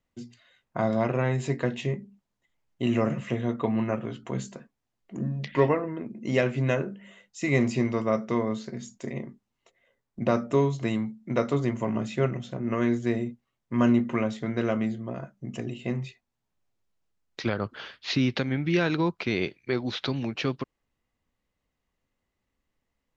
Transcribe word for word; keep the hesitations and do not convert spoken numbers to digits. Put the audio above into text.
agarra ese caché y lo refleja como una respuesta. Mm, Probablemente, y al final siguen siendo datos, este, datos de, in- datos de información, o sea, no es de manipulación de la misma inteligencia. Claro. Sí, también vi algo que me gustó mucho